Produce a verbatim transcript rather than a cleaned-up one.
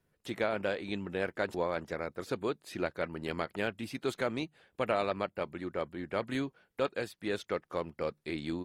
Jika Anda ingin mendengarkan wawancara tersebut, silakan menyimaknya di situs kami pada alamat w w w dot s b s dot com dot a u